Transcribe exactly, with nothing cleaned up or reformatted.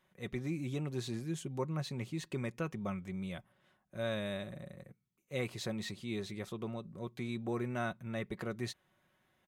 επειδή γίνονται συζητήσεις ότι μπορεί να συνεχίσει και μετά την πανδημία. Ε, έχεις ανησυχίες για αυτό το ότι μπορεί να, να επικρατήσει